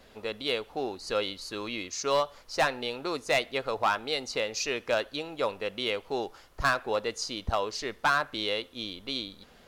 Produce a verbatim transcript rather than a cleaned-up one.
的猎户，所以俗语说，像宁录在耶和华面前是个英勇的猎户。他国的起头是巴别以利。